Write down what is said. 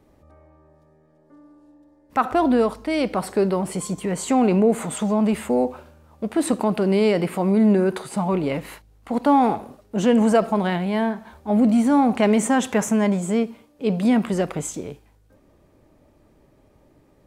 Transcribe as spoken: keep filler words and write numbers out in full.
Par peur de heurter, parce que dans ces situations, les mots font souvent défaut, on peut se cantonner à des formules neutres sans relief. Pourtant, je ne vous apprendrai rien en vous disant qu'un message personnalisé est bien plus apprécié.